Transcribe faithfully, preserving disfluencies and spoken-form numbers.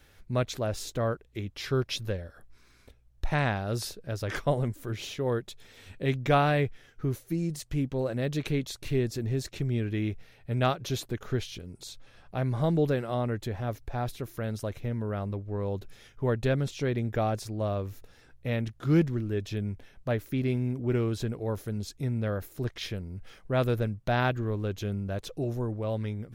much less start a church there. Paz, as I call him for short, a guy who feeds people and educates kids in his community and not just the Christians. I'm humbled and honored to have pastor friends like him around the world who are demonstrating God's love and good religion by feeding widows and orphans in their affliction, rather than bad religion that's overwhelming